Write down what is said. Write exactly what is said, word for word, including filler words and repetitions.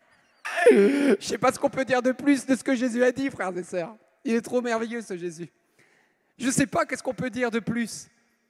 Je sais pas ce qu'on peut dire de plus de ce que Jésus a dit, frères et sœurs. Il est trop merveilleux, ce Jésus. Je ne sais pas qu'est-ce qu'on peut dire de plus.